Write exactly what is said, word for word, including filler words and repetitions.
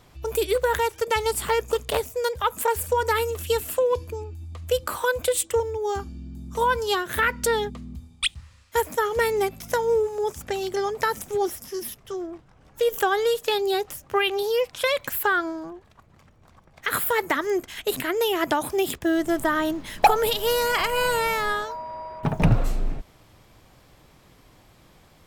Und die Überreste deines halbgegessenen Opfers vor deinen vier Pfoten. Wie konntest du nur? Ronja, Ratte! Das war mein letzter Humusbagel und das wusstest du. Wie soll ich denn jetzt Springheel Jack fangen? Ach verdammt, ich kann dir ja doch nicht böse sein. Komm her!